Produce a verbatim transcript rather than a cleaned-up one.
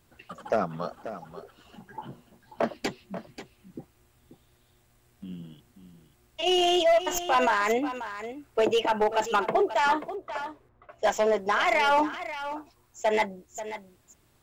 Tama, tama. Hmm. Eh, oras pa man, pwede ka bukas magpunta sa sunod na araw, sa nad, sa nad,